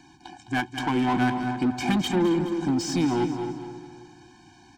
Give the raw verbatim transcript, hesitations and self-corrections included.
that Toyota intentionally concealed